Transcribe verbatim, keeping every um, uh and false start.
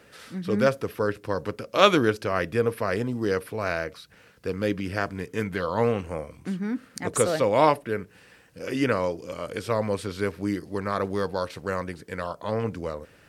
Mm-hmm. So that's the first part. But the other is to identify any red flags that may be happening in their own homes. Mm-hmm. Because so often, uh, you know, uh, it's almost as if we, we're not aware of our surroundings in our own dwelling.